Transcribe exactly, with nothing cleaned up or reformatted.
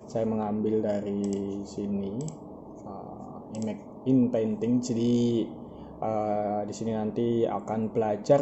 saya mengambil dari sini uh, inpainting. Jadi uh, di sini nanti akan belajar